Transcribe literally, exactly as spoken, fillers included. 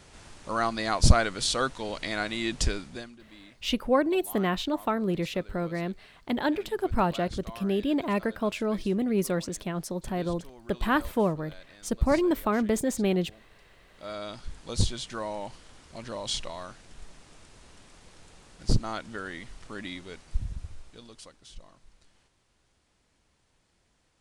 around the outside of a circle, and I needed to them to be... She coordinates the National Farm Leadership Program and undertook a project with the Canadian Agricultural Human Resources Council titled The Path Forward, Supporting the Farm Business Management. Uh, let's just draw, I'll draw a star. It's not very pretty, but it looks like a star.